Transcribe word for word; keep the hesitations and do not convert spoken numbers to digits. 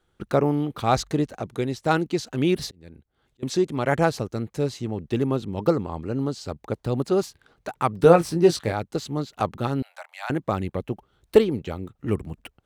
کرُن، خاصکرِتھ افغانستان کِس امیر سندین، ییٚمہِ سۭتۍ مراٹھا سلطنتس یِمو دِلہِ منٛز مۄغل معاملن منٛز سبقت تھٲومٕژ ٲس، تہٕ ابدال سندِس قیادتس منٛز افغانن درمیان پانی پتُک ترٛیٚیِم جنگ لوٚڑمُت۔